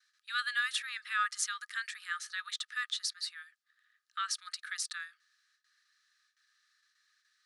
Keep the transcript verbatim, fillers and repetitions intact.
You are the notary empowered to sell the country house that I wish to purchase, monsieur, asked Monte Cristo.